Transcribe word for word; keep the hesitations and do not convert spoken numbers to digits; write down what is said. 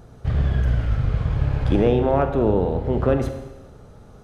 Que nem moto com cane